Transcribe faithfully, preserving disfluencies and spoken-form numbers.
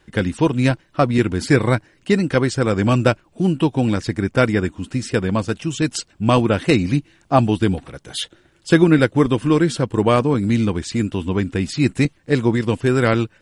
California, Javier Becerra, quien encabeza la demanda junto con la secretaria de Justicia de Massachusetts, Maura Haley, ambos demócratas. Según el Acuerdo Flores, aprobado en mil novecientos noventa y siete, el gobierno federal